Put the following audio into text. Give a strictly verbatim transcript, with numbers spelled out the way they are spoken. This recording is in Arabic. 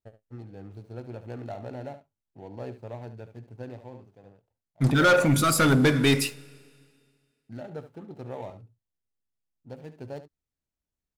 المسلسلات والافلام اللي عملها، لا والله بصراحه ده في حته تانية خالص كمان. انت ايه رايك في مسلسل البيت بيتي؟ لا ده في قمه الروعه، ده في حته تانية.